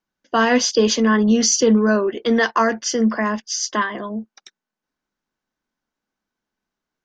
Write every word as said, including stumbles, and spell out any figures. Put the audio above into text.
Fire station on Euston Road in the arts and crafts style.